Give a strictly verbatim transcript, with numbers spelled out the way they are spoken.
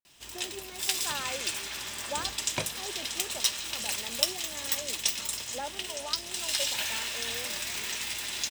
ซึ่งพี่ไม่เข้าใจว่าให้ไปพูดกับนักข่าวแบบนั้นได้ยังไงแล้วทำไมว่าไม่ลงไปจัดการเอง